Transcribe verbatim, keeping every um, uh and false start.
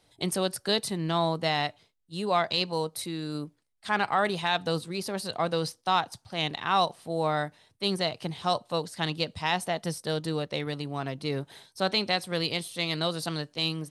And so it's good to know that you are able to kind of already have those resources or those thoughts planned out for things that can help folks kind of get past that to still do what they really want to do. So I think that's really interesting. And those are some of the things